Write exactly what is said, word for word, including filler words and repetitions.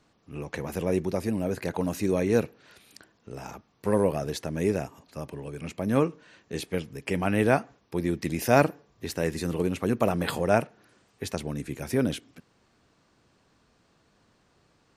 lo que va a hacer la Diputación una vez que ha conocido ayer la prórroga de esta medida adoptada por el Gobierno español es ver de qué manera puede utilizar esta decisión del Gobierno español para mejorar estas bonificaciones.